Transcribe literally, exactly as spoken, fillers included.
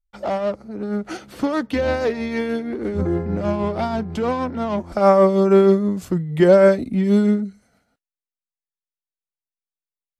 how to forget you. No, I don't know how to forget you.